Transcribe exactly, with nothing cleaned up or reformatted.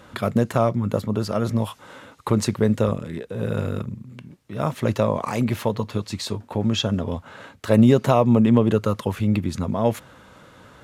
gerade nicht haben und dass man das alles noch konsequenter, äh, ja, vielleicht auch eingefordert, hört sich so komisch an, aber trainiert haben und immer wieder darauf hingewiesen haben. Auf